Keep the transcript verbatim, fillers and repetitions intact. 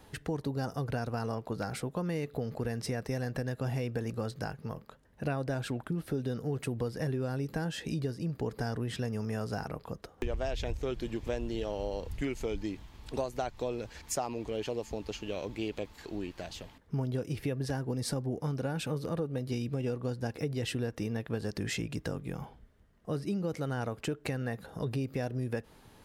és portugál agrárvállalkozások, amelyek konkurenciát jelentenek a helybeli gazdáknak. Ráadásul külföldön olcsóbb az előállítás, így az importáró is lenyomja az árakat. A versenyt föl tudjuk venni a külföldi gazdákkal, számunkra is az a fontos, hogy a gépek újítása. Mondja ifjabb Zágoni Szabó András, az Arad megyei Magyar Gazdák Egyesületének vezetőségi tagja. Az ingatlanárak csökkennek, a gépjárművek